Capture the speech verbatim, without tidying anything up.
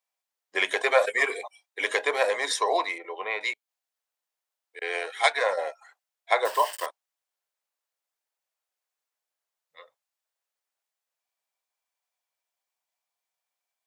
دي اللي كاتبها امير اللي كاتبها امير سعودي الاغنيه دي. حاجه حاجه تحفه.